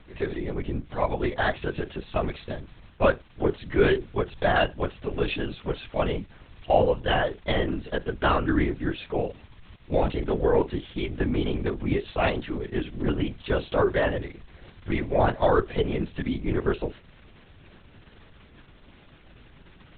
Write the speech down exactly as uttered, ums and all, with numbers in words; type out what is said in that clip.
activity, and we can probably access it to some extent. But what's good, what's bad, what's delicious, what's funny, all of that ends at the boundary of your skull. Wanting the world to heed the meaning that we assign to it is really just our vanity. We want our opinions to be universal